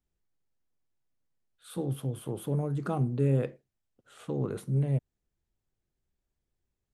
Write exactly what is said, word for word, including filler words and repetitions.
そうそうそう、その時間で、そうですね。